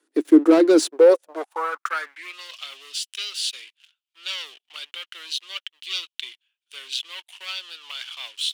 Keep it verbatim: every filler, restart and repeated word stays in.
If you drag us both before a tribunal, I will still say, no, my daughter is not guilty. There is no crime in my house.